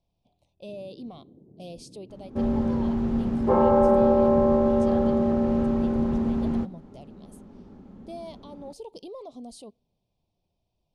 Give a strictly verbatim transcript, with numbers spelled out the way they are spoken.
えー、今、えー、視聴いただいている方はリンクが一覧で見ていただきたいなと思っております。で、あのおそらく今の話を